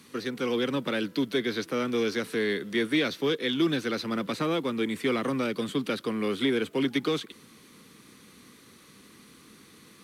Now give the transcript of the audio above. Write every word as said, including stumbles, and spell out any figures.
Presidente del Gobierno para el tute que se está dando desde hace diez días. Fue el lunes de la semana pasada cuando inició la ronda de consultas con los líderes políticos.